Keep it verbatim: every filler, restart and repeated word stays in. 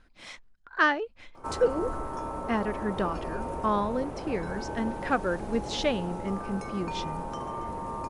I, too, added her daughter, all in tears and covered with shame and confusion.